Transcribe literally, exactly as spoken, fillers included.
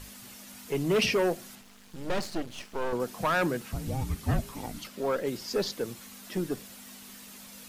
initial message for a requirement for one of the GO coms for a system to the